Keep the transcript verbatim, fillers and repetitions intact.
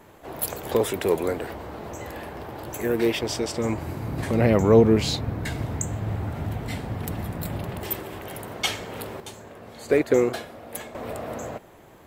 closer to a blender. Irrigation system. When I have rotors. Stay tuned.